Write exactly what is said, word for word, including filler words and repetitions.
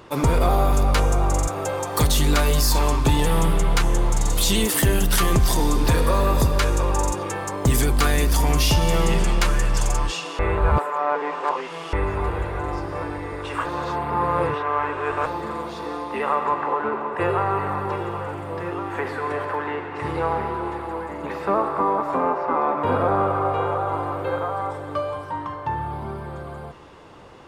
Quand il a, il sent bien. Petit frère traîne trop dehors. Il veut pas être en chien. Il renvoie pour le terrain. Fait sourire tous les clients. Il sort quand ça s'améliore.